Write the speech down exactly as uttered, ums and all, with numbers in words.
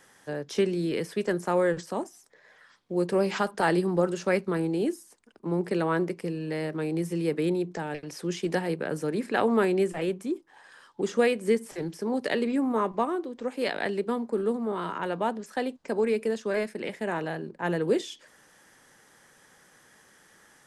تشيلي سويت اند ساور صوص، وتروحي حاطه عليهم برضو شويه مايونيز. ممكن لو عندك المايونيز الياباني بتاع السوشي ده هيبقى ظريف، لا او مايونيز عادي، وشويه زيت سمسم، وتقلبيهم مع بعض وتروحي قلبيهم كلهم على بعض، بس خلي الكابوريا كده شويه في الاخر على ال- على الوش.